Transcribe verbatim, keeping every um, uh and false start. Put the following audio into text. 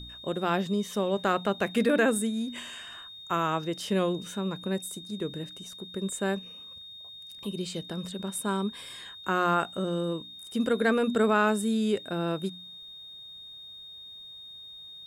odvážný solo táta taky dorazí a většinou se nakonec cítí dobře v té skupince, i když je tam třeba sám. A uh, tím programem provází uh,